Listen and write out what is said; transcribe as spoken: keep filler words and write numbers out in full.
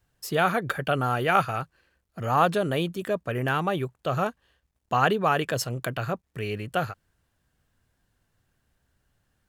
स्याः घटनायाः राजनैतिकपरिणामयुक्तः पारिवारिकसङ्कटः प्रेरितः।